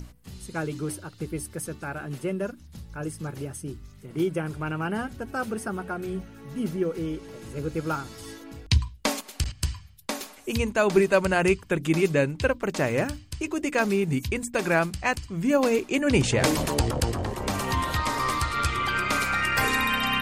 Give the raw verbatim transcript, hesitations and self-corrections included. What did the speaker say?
sekaligus aktivis kesetaraan gender, Kalis Mardiasi. Jadi jangan kemana-mana, tetap bersama kami di V O A Executive Lounge. Ingin tahu berita menarik, terkini, dan terpercaya? Ikuti kami di Instagram at V O A Indonesia.